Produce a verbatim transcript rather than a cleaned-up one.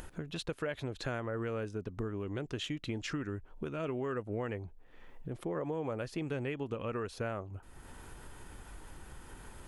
For just a fraction of time, I realized that the burglar meant to shoot the intruder without a word of warning, and for a moment I seemed unable to utter a sound.